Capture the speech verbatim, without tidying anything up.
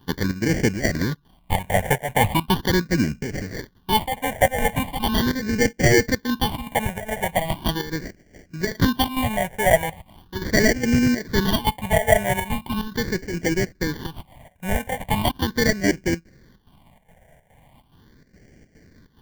el ojo duele, tampoco pacientes cuarenta y un el salario mínimo nacional equivale a nueve mil quinientos sesenta y dos pesos, mientras que en la frontera norte